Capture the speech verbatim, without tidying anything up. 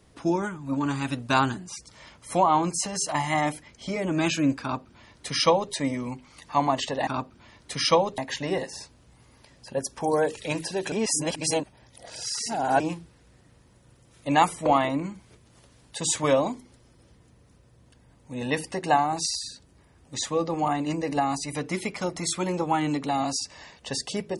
pour, we want to have it balanced. Four ounces I have here in a measuring cup to show to you how much that cup to show it actually is. So let's pour it into the glass. Enough wine to swill. We lift the glass. We swill the wine in the glass. If you have difficulty swilling the wine in the glass, just keep it